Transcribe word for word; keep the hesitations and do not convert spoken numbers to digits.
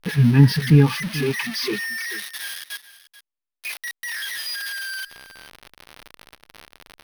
the immensity of the vacancy.